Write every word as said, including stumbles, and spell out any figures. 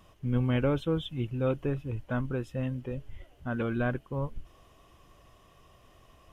Numerosos islotes están presentes a lo largo